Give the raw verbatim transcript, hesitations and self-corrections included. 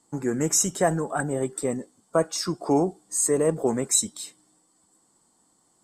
Langue mexicano-américaine pachuco célèbre au Mexique.